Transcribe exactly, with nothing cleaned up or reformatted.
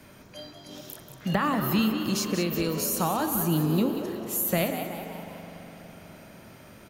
Davi escreveu sozinho, sério?